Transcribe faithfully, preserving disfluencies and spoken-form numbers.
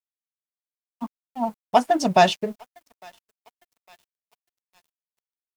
Ja. Was denn zum Beispiel?